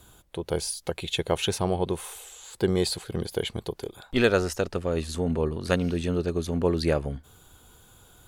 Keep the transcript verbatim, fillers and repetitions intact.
Tutaj z takich ciekawszych samochodów w tym miejscu, w którym jesteśmy, to tyle. Ile razy startowałeś w Złombolu, zanim dojdziemy do tego Złombolu z Jawą?